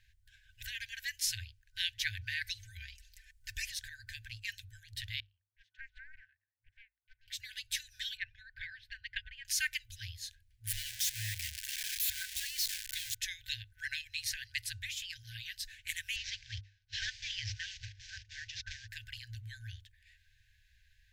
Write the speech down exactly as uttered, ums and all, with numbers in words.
With Automotive Insight, I'm John McElroy. The biggest car company in the world today is nearly two million more cars than the company in second place, Volkswagen. Third place goes to the Renault-Nissan-Mitsubishi Alliance, and amazingly, Hyundai is now the fourth largest car company in the world.